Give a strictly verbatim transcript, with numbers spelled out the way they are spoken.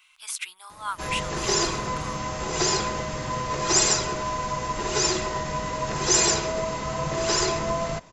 History no longer shall be